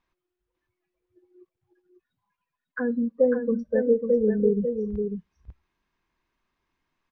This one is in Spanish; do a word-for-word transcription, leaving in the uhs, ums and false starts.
Habita en Costa Rica y Honduras.